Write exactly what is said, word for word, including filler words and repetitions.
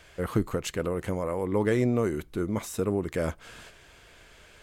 sjuksköterska eller vad det kan vara och logga in och ut ur massor av olika